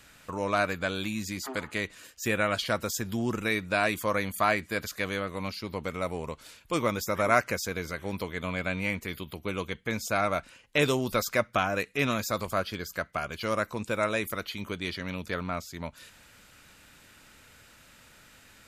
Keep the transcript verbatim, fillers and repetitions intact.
ruolare dall'ISIS perché si era lasciata sedurre dai foreign fighters che aveva conosciuto per lavoro. Poi quando è stata a Raqqa si è resa conto che non era niente di tutto quello che pensava, è dovuta scappare e non è stato facile scappare. Ce lo racconterà lei fra cinque dieci minuti al massimo.